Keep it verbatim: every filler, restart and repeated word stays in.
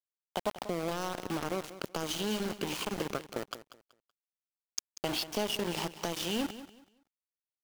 هو معروف بالطاجين باللحم بالبرقوق. نحتاجو لهاد الطاجين